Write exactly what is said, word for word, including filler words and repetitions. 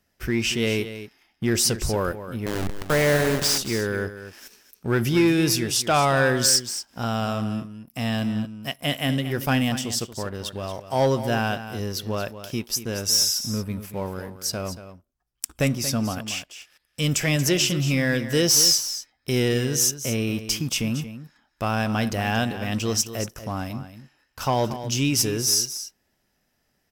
appreciate your support, your prayers, your reviews, your stars, um, and, and and your financial support as well. All of that is what keeps this moving forward. So thank you so much. In transition here, this is a teaching by my dad, Evangelist Ed Klein, called Jesus